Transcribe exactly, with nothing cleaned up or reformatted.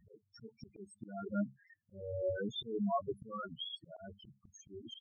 çok çok eskilerden e, şey muhabbeti varmış, ya erkek kuşuyoruz.